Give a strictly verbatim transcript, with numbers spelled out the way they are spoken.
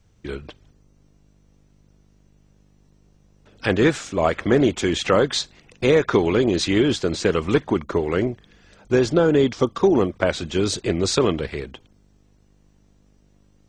And if, like many two-strokes, air cooling is used instead of liquid cooling, there's no need for coolant passages in the cylinder head.